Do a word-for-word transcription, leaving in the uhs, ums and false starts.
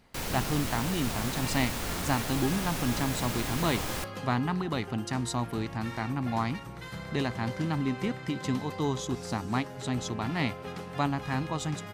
đạt hơn tám nghìn tám trăm xe, giảm tới bốn mươi lăm phần trăm so với tháng bảy và năm mươi bảy phần trăm so với tháng tám năm ngoái. Đây là tháng thứ năm liên tiếp thị trường ô tô sụt giảm mạnh doanh số bán lẻ và là tháng có doanh